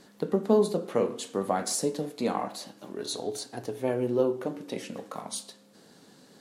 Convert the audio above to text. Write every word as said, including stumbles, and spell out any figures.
The proposed approach provides state-of-the-art results at a very low computational cost.